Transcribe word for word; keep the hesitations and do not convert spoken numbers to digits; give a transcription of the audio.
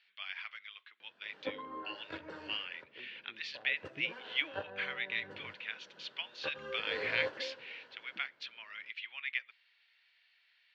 by having a look at what they do online. And this has been the Your Harrogate podcast, sponsored by Hacks. So we're back tomorrow. If you want to get the